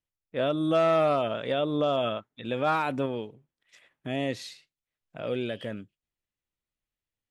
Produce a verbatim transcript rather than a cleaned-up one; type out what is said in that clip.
يلا يلا اللي بعده. ماشي. اقول لك انا.